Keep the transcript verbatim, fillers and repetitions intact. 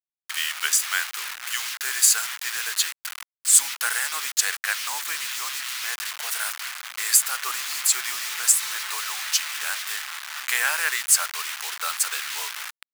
Il vestimento più interessante dell'Egitto, su un terreno di circa nove milioni di metri quadrati, è stato l'inizio di un investimento lungimirante che ha realizzato l'importanza del luogo.